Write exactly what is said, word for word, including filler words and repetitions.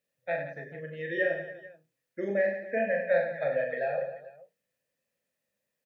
อ่านหนังสือพิมพ์วันนี้หรือยังรู้ไหมเครื่องนั้นกลายเป็นข่าวใหญ่ไปแล้ว